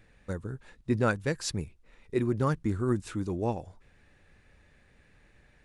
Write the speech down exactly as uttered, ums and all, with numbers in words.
however, did not vex me. It would not be heard through the wall.